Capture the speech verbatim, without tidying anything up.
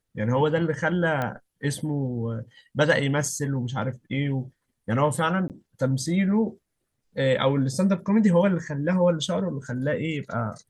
يعني هو ده اللي خلى اسمه بدأ يمثل ومش عارف ايه و... يعني هو فعلا تمثيله، آه، او الستاند اب كوميدي هو اللي خلاه، هو اللي شهره، اللي خلاه ايه يبقى